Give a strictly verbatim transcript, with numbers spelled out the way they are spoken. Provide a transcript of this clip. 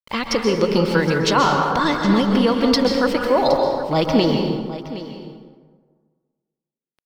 Actively looking for a new job, but might be open to the perfect role, like me.